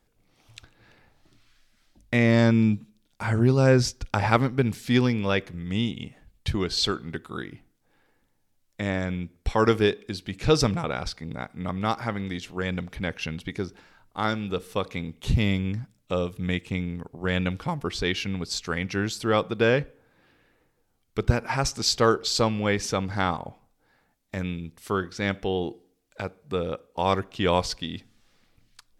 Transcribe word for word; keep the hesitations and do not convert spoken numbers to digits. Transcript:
And I realized I haven't been feeling like me to a certain degree. And part of it is because I'm not asking that, and I'm not having these random connections, because I'm the fucking king of making random conversation with strangers throughout the day. But that has to start some way, somehow. And for example, at the Arkioski,